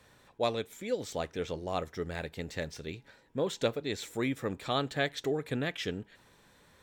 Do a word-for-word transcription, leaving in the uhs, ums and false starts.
While it feels like there's a lot of dramatic intensity, most of it is free from context or connection.